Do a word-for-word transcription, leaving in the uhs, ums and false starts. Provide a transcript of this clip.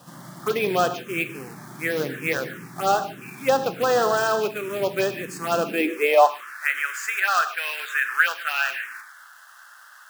pretty much equal here and here. Uh, you have to play around with it a little bit. It's not a big deal. And you'll see how it goes in real time